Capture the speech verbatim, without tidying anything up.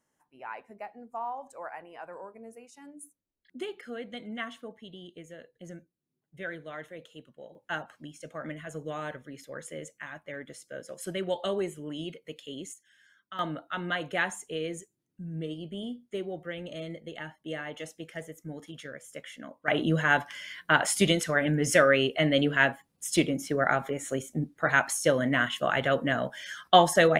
F B I could get involved or any other organizations? They could. The Nashville P D is a is a very large, very capable uh, police department, has a lot of resources at their disposal. So they will always lead the case. Um, um, my guess is maybe they will bring in the F B I just because it's multi-jurisdictional, right? You have uh, students who are in Missouri, and then you have students who are obviously perhaps still in Nashville. I don't know. Also, I